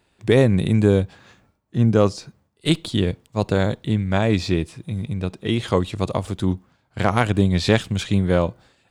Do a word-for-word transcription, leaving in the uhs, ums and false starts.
ben, in, de, in dat ikje wat er in mij zit, in, in dat egootje wat af en toe rare dingen zegt misschien wel.